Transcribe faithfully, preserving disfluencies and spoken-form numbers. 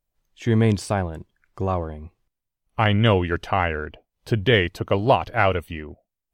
She remained silent, glowering. I know you're tired. Today took a lot out of you.